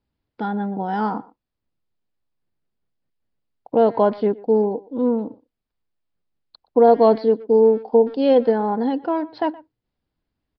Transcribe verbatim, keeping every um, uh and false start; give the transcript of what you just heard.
나는 거야. 그래가지고, 응, 그래가지고, 거기에 대한 해결책